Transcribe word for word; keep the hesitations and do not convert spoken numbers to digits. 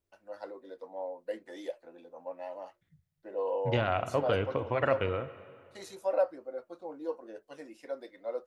no es algo que le tomó veinte días, creo que le tomó nada más. Pero Ya, ok, fue, fue rápido, ¿eh? Sí, sí, fue rápido, pero después tuvo un lío porque después le dijeron de que no lo